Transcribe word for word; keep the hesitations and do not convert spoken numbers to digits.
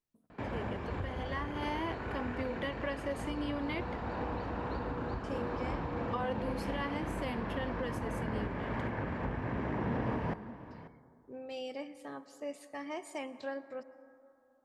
ठीक है, तो पहला है कंप्यूटर प्रोसेसिंग यूनिट। ठीक है। और दूसरा है सेंट्रल प्रोसेसिंग यूनिट। मेरे हिसाब से इसका है सेंट्रल प्रो